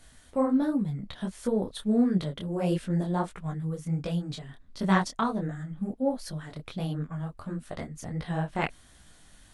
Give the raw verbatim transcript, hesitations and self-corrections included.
For a moment her thoughts wandered away from the loved one who was in danger to that other man who also had a claim on her confidence and her affection.